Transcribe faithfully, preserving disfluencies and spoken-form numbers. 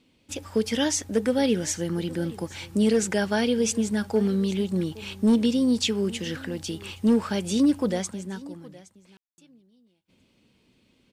Хоть раз договорила своему ребенку: не разговаривай с незнакомыми людьми, не бери ничего у чужих людей, не уходи никуда с незнакомыми.